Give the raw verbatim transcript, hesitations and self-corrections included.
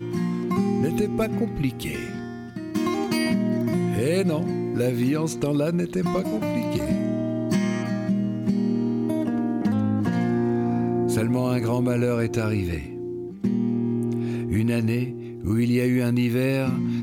n'était pas compliqué. Eh non, la vie en ce temps-là n'était pas compliquée. Seulement un grand malheur est arrivé. Une année où il y a eu un hiver